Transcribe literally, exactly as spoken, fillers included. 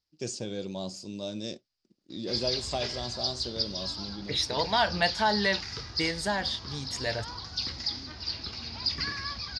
de severim aslında hani özellikle Psytrance falan severim aslında bir İşte noktada. onlar metalle benzer beatlere.